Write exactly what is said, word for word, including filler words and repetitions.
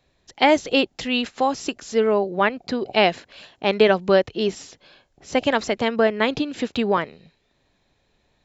S eight three four six zero one two F and date of birth is second of September nineteen fifty one